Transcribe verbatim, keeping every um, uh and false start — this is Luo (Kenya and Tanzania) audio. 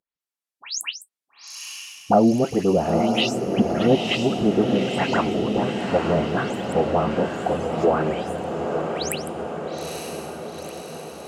Bauma tedo garet, garet motedo en sakamuda, omena, owambo kod bwane.